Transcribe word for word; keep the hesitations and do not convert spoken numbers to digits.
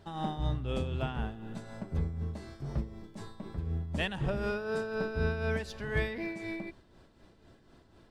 on the line. Then hurry straight